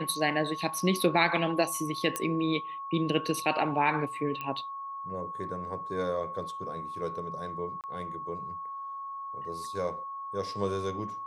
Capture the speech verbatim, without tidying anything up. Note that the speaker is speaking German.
zu sein. Also ich habe es nicht so wahrgenommen, dass sie sich jetzt irgendwie wie ein drittes Rad am Wagen gefühlt hat. Ja, okay, dann habt ihr ja ganz gut eigentlich die Leute damit eingebunden. Und das ist ja, ja schon mal sehr, sehr gut.